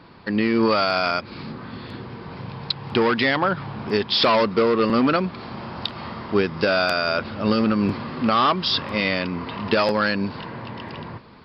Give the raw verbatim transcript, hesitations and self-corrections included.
A new uh, door jammer. It's solid billet aluminum with uh, aluminum knobs and Delrin